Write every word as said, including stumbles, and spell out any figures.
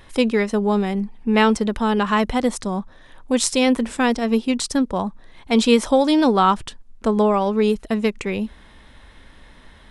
figure of a woman mounted upon a high pedestal, which stands in front of a huge temple, and she is holding aloft the laurel wreath of victory.